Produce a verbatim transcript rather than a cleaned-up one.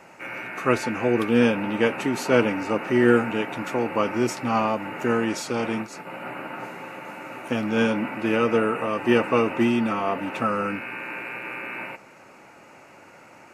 press and hold it in, and you got two settings up here that controlled by this knob, various settings, and then the other uh, V F O B knob you turn.